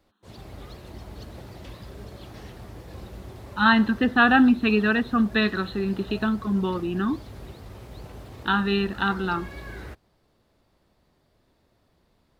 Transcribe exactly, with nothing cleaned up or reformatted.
Ah, entonces ahora mis seguidores son perros, se identifican con Bobby, ¿no? A ver, habla.